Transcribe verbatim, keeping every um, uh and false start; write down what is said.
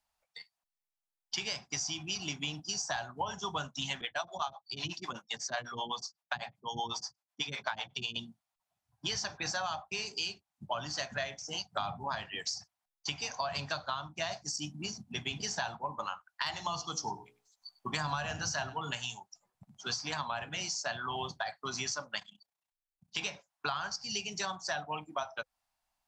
ठीक है, किसी भी लिविंग की सेल वॉल जो बनती है बेटा वो आप इन्हीं की बनती है, सेलुलोज, पैक्टोज, ठीक है, काइटिन, ये सब के सब आपके एक पॉलीसैकेराइड से कार्बोहाइड्रेट्स हैं, ठीक है। और इनका काम क्या है, किसी भी लिविंग की सेल वॉल बनाना, एनिमल्स को छोड़ के, क्योंकि हमारे अंदर सेल वॉल नहीं होती, तो इसलिए हमारे में सेलुलोज, पैक्टोज ये सब नहीं, ठीक है। प्लांट्स की लेकिन जब हम सेल वॉल की बात करते हैं